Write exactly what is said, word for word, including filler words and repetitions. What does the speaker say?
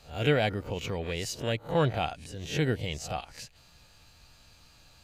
Other agricultural waste, like corn cobs and sugarcane stalks.